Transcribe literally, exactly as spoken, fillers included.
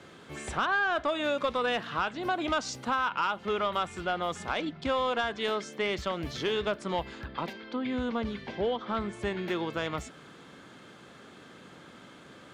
さあということで始まりましたアフロ増田の最強ラジオステーション。じゅうがつもあっという間に後半戦でございます。